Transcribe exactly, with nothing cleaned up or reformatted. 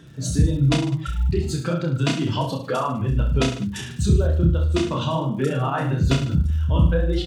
zehn Minuten, dich zu könnten, sind die Hausaufgaben in der fünften. Zu leicht und das zu verhauen wäre eine Sünde. Und wenn ich